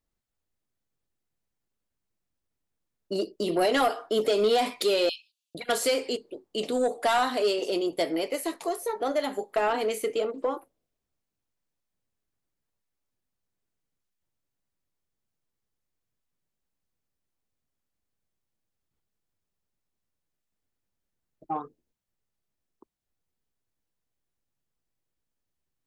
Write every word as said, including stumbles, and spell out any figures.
Y, y bueno, y tenías que, yo no sé, ¿y, tú- y tú buscabas eh, en internet esas cosas? ¿Dónde las buscabas en ese tiempo? No.